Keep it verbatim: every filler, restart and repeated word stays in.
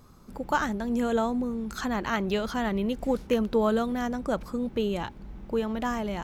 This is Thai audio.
กูก็อ่านตั้งเยอะแล้วมึงขนาดอ่านเยอะขนาดนี้นี่กูเตรียมตัวเรื่องหน้าตั้งเกือบครึ่งปีอะกูยังไม่ได้เลยอะ